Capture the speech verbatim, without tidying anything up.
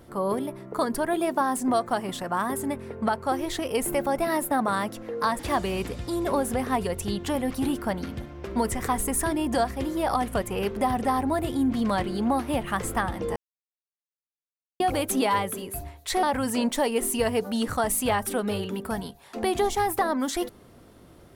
کل، کنترل وزن با کاهش وزن و کاهش استفاده از نمک از کبد این عضو حیاتی جلوگیری کنیم. متخصصان داخلی آلفا طب در درمان این بیماری ماهر هستند. دیابتی عزیز، چه روز این چای سیاه بی خاصیت رو میل می‌کنی؟ به جاش از دمنوش